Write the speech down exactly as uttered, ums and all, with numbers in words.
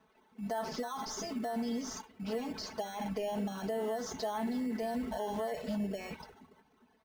The Flopsy Bunnies dreamt that their mother was turning them over in bed.